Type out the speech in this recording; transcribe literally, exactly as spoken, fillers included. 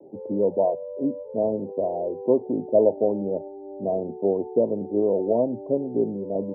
to P O Box eight nine five, Berkeley, California, nine four seven zero one, Tentative United